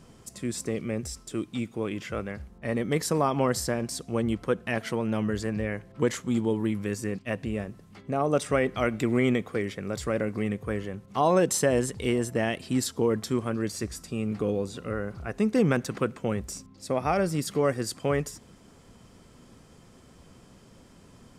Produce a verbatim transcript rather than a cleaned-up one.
two statements to equal each other. And it makes a lot more sense when you put actual numbers in there, which we will revisit at the end. Now let's write our green equation. Let's write our green equation. All it says is that he scored two hundred sixteen goals, or I think they meant to put points. So how does he score his points?